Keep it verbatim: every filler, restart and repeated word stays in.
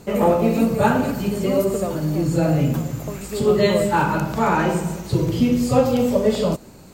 or even bank details and username. Students are advised to keep such information